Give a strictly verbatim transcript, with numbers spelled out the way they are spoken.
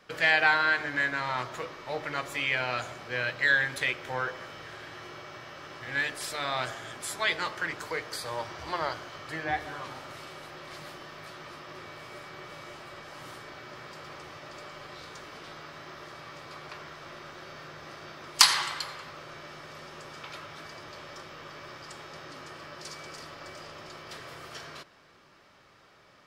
Put that on, and then uh, put, open up the uh, the air intake port, and it's uh, it's lighting up pretty quick. So I'm gonna do that now.